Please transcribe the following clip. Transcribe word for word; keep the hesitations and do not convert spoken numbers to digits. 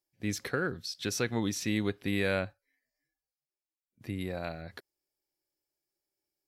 these curves, just like what we see with the uh, the uh,